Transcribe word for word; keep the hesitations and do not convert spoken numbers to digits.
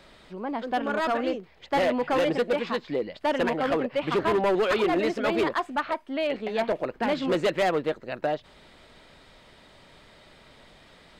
جمال اشتري المكونات اشتري المكونات نتاعها اشتري المكونات نتاعها باش يكونوا موضوعيين اللي يسمعوا فينا اصبحت لاغيه. نقول لك مازال فيها وثيقه كارتاج